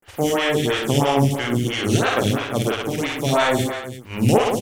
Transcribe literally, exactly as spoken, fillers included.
For instance, one, two, eleven of the twenty-five most